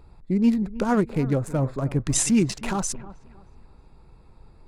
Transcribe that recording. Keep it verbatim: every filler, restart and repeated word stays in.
You needn't barricade yourself like a besieged castle.